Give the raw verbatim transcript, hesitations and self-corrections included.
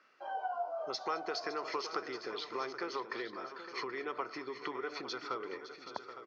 Les plantes tenen flors petites, blanques o crema, florint a partir d'octubre fins a febrer.